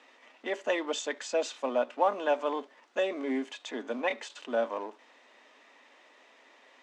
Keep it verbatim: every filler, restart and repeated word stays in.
If they were successful at one level, they moved to the next level.